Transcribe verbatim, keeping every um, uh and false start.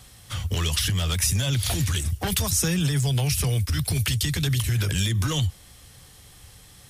ont leur schéma vaccinal complet. En Toircelles, les vendanges seront plus compliquées que d'habitude. Les blancs